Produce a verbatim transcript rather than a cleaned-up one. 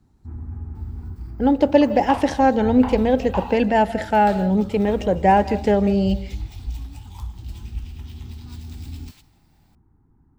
אני לא מטפלת באף אחד, אני לא מתיימרת לטפל באף אחד, אני לא מתיימרת לדעת יותר מ...